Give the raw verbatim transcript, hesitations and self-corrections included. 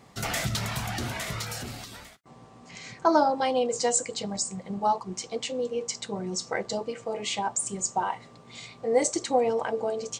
Hello, my name is Jessica Jimerson and welcome to Intermediate Tutorials for Adobe Photoshop C S five. In this tutorial, I'm going to